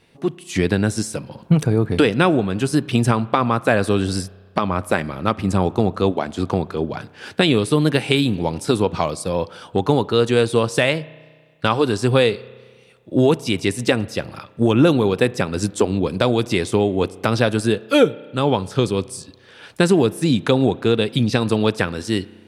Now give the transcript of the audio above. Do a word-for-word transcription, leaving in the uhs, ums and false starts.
不觉得那是什么。嗯，可以 OK。对，那我们就是平常爸妈在的时候就是爸妈在嘛，那平常我跟我哥玩就是跟我哥玩。那有的时候那个黑影往厕所跑的时候，我跟我哥就会说谁，然后或者是会，我姐姐是这样讲啦，我认为我在讲的是中文，但我姐说我当下就是呃，然后往厕所指。但是我自己跟我哥的印象中，我讲的是